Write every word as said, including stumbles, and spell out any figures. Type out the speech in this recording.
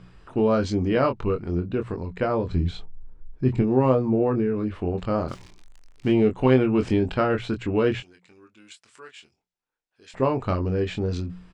equalizing the output in the different localities, it can run more nearly full time. Being acquainted with the entire situation, it can reduce the friction. A strong combination has a